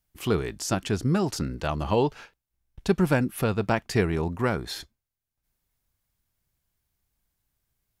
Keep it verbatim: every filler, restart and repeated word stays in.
fluid such as Milton down the hole to prevent further bacterial growth.